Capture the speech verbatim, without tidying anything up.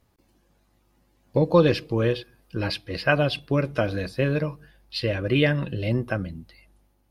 poco después las pesadas puertas de cedro se abrían lentamente.